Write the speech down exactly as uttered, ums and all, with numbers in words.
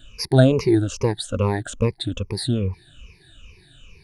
explain to you the steps that I expect you to pursue.